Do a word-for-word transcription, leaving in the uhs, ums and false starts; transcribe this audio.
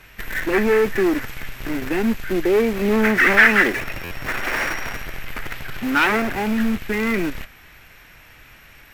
Player to present today's news only. Nine enemy planes